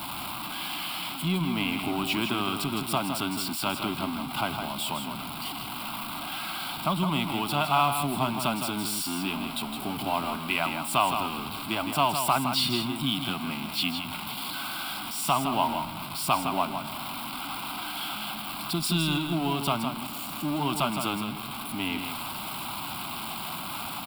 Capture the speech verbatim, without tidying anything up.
因为美国觉得这个战争实在对他们太划算了。当初美国在阿富汗战争十年，总共花了两兆的两兆三千亿的美金，伤亡上万。这次乌俄战乌俄战争，美